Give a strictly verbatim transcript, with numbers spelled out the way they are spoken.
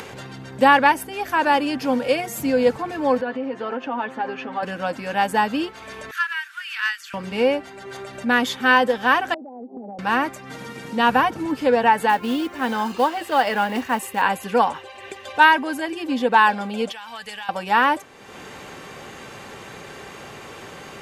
در بسته خبری جمعه سی و یکم مرداد هزار و چهارصد و چهار رادیو رضوی خبرهایی از جمله مشهد غرق در کرامت، نود موکب رضوی پناهگاه زائران خسته از راه، برگزاری ویژه برنامه جهاد روایت،